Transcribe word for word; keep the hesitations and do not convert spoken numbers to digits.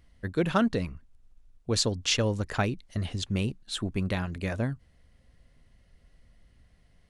"Good hunting," whistled Chill the Kite and his mate, swooping down together.